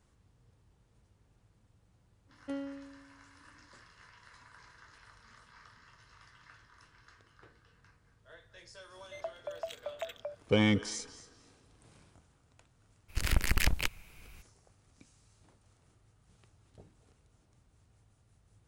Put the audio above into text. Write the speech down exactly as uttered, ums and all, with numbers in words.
Thanks, everyone. Enjoy the rest of the conference. Thanks.